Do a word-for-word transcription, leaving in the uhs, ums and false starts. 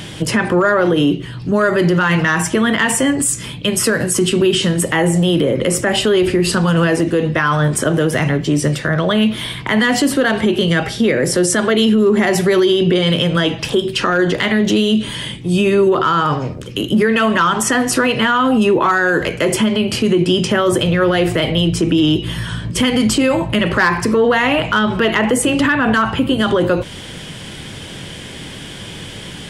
temporarily more of a divine masculine essence in certain situations as needed, especially if you're someone who has a good balance of those energies internally. And that's just what I'm picking up here. So somebody who has really been in like take charge energy, you um you're no nonsense right now. You are attending to the details in your life that need to be tended to in a practical way, um but at the same time I'm not picking up like a